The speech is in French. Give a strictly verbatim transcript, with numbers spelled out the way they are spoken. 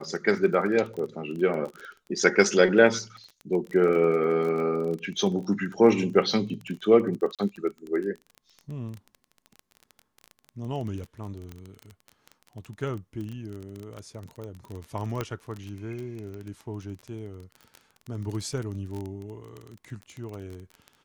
ça casse des barrières, quoi. Enfin, je veux dire, et ça casse la glace. Donc, euh, tu te sens beaucoup plus proche d'une personne qui te tutoie qu'une personne qui va te vouvoyer. Hmm. Non, non, mais il y a plein de... En tout cas, pays euh, assez incroyable, quoi. Enfin, moi, à chaque fois que j'y vais, euh, les fois où j'ai été, euh, même Bruxelles, au niveau euh, culture et